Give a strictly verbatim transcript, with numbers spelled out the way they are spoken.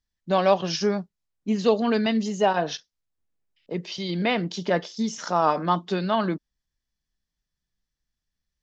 dans leur jeu. Ils auront le même visage. Et puis même, Kikaki sera maintenant le